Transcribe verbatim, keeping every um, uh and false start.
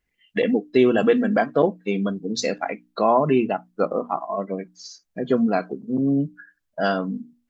để mục tiêu là bên mình bán tốt thì mình cũng sẽ phải có đi gặp gỡ họ rồi. Nói chung là cũng ờ,